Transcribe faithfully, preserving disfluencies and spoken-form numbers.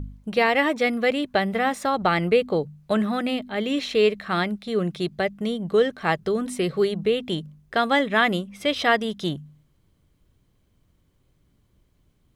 ग्यारह जनवरी पंद्रह सौ बानवे को, उन्होंने अली शेर खान की उनकी पत्नी गुल खातून से हुई बेटी, कंवल रानी से शादी की।